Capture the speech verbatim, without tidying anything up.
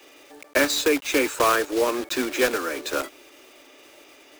S H A five one two generator.